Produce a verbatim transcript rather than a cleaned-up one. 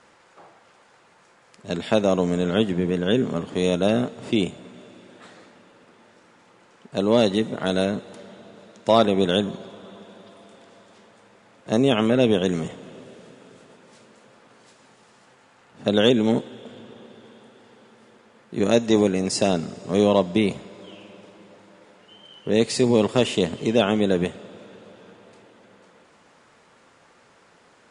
الحذر من العجب بالعلم والخيلاء فيه. الواجب على طالب العلم أن يعمل بعلمه، فالعلم يؤدب الإنسان ويربيه ويكسبه الخشية إذا عمل به.